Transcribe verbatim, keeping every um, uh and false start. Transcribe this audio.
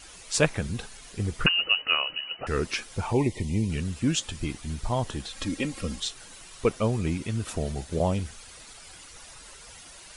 Second, in the Church, the Holy Communion used to be imparted to infants, but only in the form of wine.